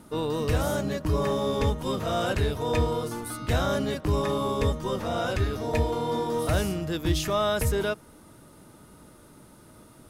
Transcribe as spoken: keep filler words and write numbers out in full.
ज्ञान को उपहार हो, ज्ञान को उपहार हो, अंधविश्वास रब